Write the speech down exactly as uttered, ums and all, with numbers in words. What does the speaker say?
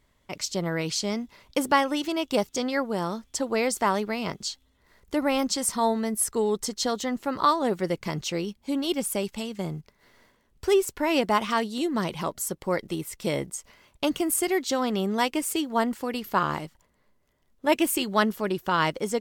Next generation is by leaving a gift in your will to Wears Valley Ranch. The ranch is home and school to children from all over the country who need a safe haven. Please pray about how you might help support these kids and consider joining Legacy one forty-five. Legacy one forty-five is a